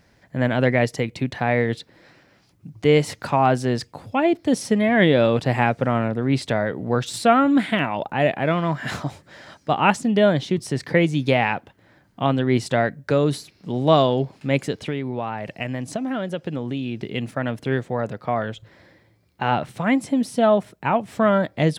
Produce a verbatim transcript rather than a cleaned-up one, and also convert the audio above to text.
and then other guys take two tires. This causes quite the scenario to happen on the restart where somehow, I, I don't know how, but Austin Dillon shoots this crazy gap on the restart, goes low, makes it three wide, and then somehow ends up in the lead in front of three or four other cars. Uh, finds himself out front as